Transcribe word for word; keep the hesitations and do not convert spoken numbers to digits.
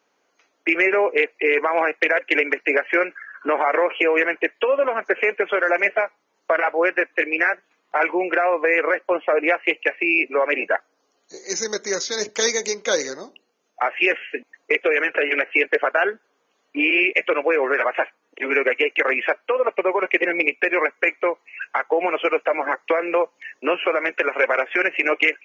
Primero, eh, eh, vamos a esperar que la investigación nos arroje, obviamente, todos los antecedentes sobre la mesa para poder determinar algún grado de responsabilidad si es que así lo amerita. Esa investigación es caiga quien caiga, ¿no? Así es. Esto obviamente hay un accidente fatal y esto no puede volver a pasar. Yo creo que aquí hay que revisar todos los protocolos que tiene el Ministerio respecto a cómo nosotros estamos actuando, no solamente en las reparaciones, sino que